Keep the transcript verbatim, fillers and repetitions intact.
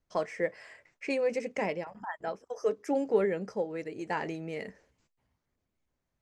好吃，是因为这是改良版的，符合中国人口味的意大利面。